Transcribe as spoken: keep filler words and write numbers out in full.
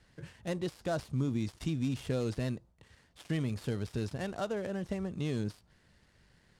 and discuss movies, T V shows, and streaming services, and other entertainment news.